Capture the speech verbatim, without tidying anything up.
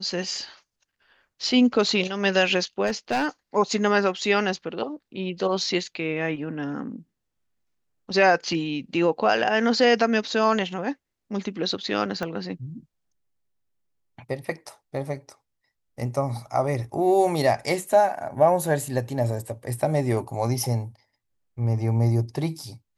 Entonces, cinco si no me da respuesta, o si no me da opciones, perdón, y dos si es que hay una, o sea, si digo cuál, ah, no sé, dame opciones, ¿no ve? Múltiples opciones, algo así. Ujú. Perfecto, perfecto. Entonces, a ver, uh, mira, esta, vamos a ver si latinas a esta. Está medio, como dicen, medio, medio tricky.